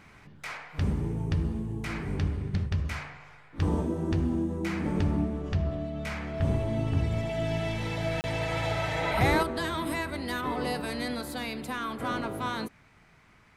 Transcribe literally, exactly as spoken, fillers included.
Held down heaven now, living in the same town, trying to find